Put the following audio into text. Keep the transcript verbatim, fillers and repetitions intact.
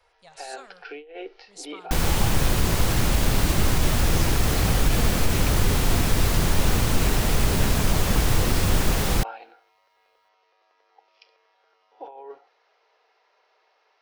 Yes, and sir. Create Respond. the line or